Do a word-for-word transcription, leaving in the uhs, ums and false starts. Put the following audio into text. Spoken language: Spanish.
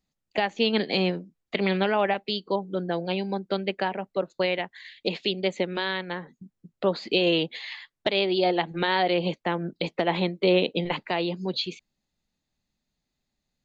casi en, el- eh, terminando la hora pico, donde aún hay un montón de carros por fuera, es fin de semana, pos- eh, previa de las madres, están, está la gente en las calles muchísimo.